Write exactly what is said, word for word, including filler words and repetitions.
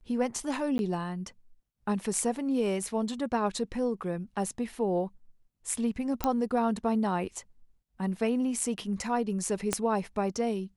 He went to the Holy Land, and for seven years wandered about a pilgrim as before, sleeping upon the ground by night, and vainly seeking tidings of his wife by day.